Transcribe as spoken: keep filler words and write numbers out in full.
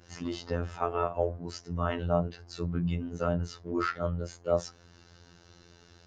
Schließt der Pfarrer August Weinland zu Beginn seines Ruhestandes das